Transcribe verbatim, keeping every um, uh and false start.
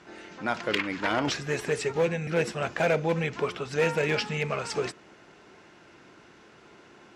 na Kalemegdanu. šezdeset treće godine igrali smo na Karaburmi, pošto Zvezda još nije imala svoj